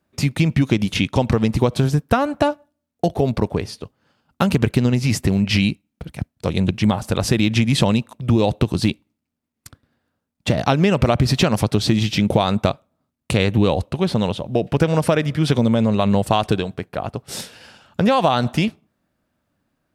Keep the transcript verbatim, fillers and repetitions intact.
in più che dici compro ventiquattrocentosettanta o compro questo, anche perché non esiste un G, perché togliendo G Master, la serie G di Sony due virgola otto così, cioè almeno per la P S C hanno fatto il sedici cinquanta che è due virgola otto, questo non lo so, boh, potevano fare di più, secondo me non l'hanno fatto ed è un peccato. Andiamo avanti.